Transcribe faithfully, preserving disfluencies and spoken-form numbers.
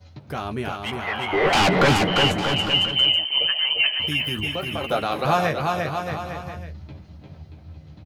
कामयाब आपका पर्दा डाल रहा है।